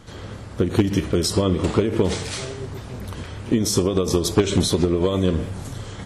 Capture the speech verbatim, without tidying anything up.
prikritih preiskovalnih ukrepov in seveda za uspešnim sodelovanjem